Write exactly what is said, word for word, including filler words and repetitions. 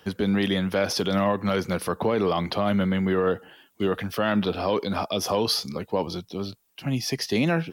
has been really invested in organising it for quite a long time. I mean, we were we were confirmed at ho- in, as hosts, like what was it? Was it twenty sixteen or